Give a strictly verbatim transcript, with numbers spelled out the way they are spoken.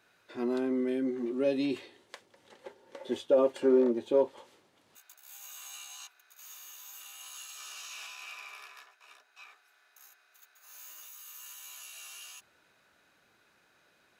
and I'm um, ready to start truing it up.